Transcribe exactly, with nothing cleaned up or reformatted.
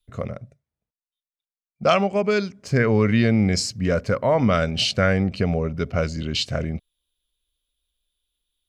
کنند. در مقابل تئوری نسبیت عام اینشتین که مورد پذیرش ترین